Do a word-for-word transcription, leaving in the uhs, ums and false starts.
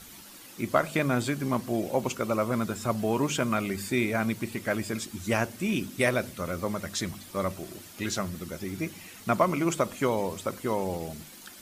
Υπάρχει ένα ζήτημα που, όπως καταλαβαίνετε, θα μπορούσε να λυθεί αν υπήρχε καλή θέληση. Γιατί, για έλατε τώρα εδώ μεταξύ μας, τώρα που κλείσαμε με τον καθηγητή, να πάμε λίγο στα πιο, στα πιο